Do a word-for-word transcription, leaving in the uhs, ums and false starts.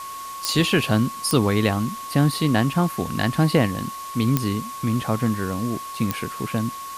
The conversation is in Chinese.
齐世成，字惟良，江西南昌府南昌县人，民籍，明朝政治人物、进士出身。